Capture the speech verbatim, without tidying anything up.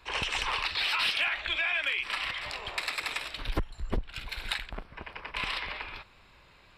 Contact with enemy!